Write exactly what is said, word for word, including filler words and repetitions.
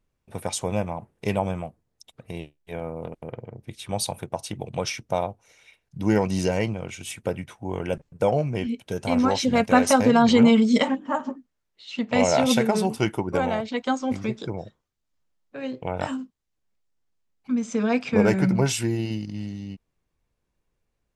On peut faire soi-même, hein, énormément. Et euh, effectivement, ça en fait partie. Bon, moi, je suis pas doué en design, je suis pas du tout euh, là-dedans, mais Et, peut-être et un moi, jour je j'irais pas faire de m'intéresserai. Mais voilà, l'ingénierie. Je suis pas voilà, sûre chacun son de... truc au bout d'un Voilà, moment. chacun son truc. Exactement. Oui. Voilà. Mais c'est vrai Bon, bah écoute, que... moi, je vais